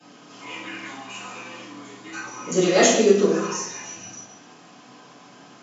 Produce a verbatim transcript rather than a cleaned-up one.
деревяшки ютуб